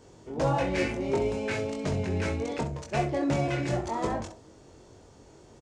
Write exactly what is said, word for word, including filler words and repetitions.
What is it that can make you happy?